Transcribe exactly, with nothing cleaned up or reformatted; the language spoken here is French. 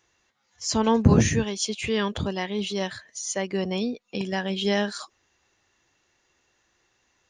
Son embouchure est située entre la rivière Saguenay et la rivière